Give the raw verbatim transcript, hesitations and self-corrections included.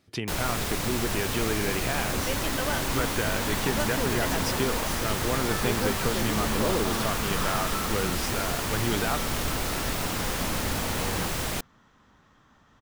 fifteen pounds could move with the agility that he has. But uh, the kid's definitely got some skills. Uh, one of the things that Coach Niumatalolo was talking about was uh, when he was out